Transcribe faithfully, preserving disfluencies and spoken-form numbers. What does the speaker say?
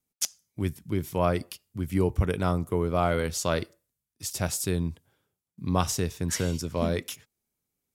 with with like with your product now and Grow with Iris, like it's testing massive in terms of like